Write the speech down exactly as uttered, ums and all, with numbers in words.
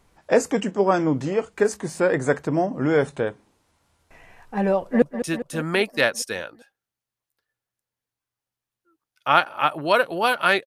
Est-ce que tu pourrais nous dire qu'est-ce que c'est exactement l'E F T? Alors, le, le, to, to make that stand, I, I what what I